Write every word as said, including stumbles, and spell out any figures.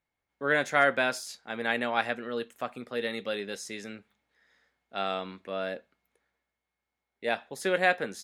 we're going to try our best. I mean, I know I haven't really fucking played anybody this season. Um, but, yeah, we'll see what happens.